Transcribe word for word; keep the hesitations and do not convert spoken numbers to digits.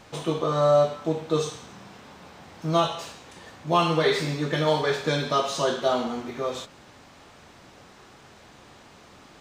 to uh, put the nut one way in, you can always turn it upside down, because